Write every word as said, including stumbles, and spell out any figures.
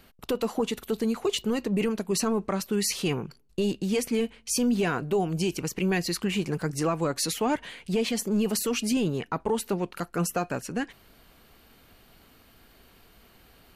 Кто-то хочет, кто-то не хочет, но это берем такую самую простую схему. И если семья, дом, дети воспринимаются исключительно как деловой аксессуар, я сейчас не в осуждении, а просто вот как констатация, да,